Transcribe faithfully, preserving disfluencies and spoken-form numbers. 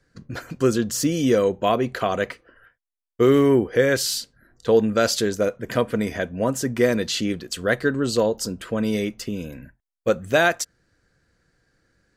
Blizzard C E O Bobby Kotick, boo, hiss, told investors that the company had once again achieved its record results in twenty eighteen. But that